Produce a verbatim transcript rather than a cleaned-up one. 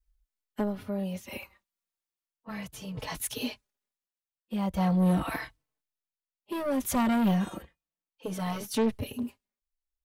I'm up for anything. We're a team, Katsuki. Yeah, damn we are. He lets out a yawn, his eyes drooping.